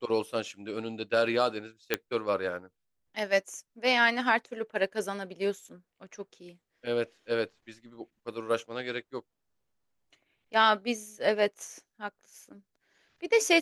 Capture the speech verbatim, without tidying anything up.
doktor olsan şimdi önünde derya deniz bir sektör var yani. Evet ve yani her türlü para kazanabiliyorsun. O çok iyi. Evet, evet. Biz gibi bu kadar uğraşmana gerek yok. Ya biz evet haklısın. Bir de şey